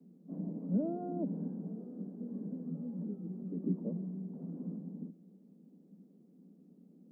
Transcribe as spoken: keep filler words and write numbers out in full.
J'étais con.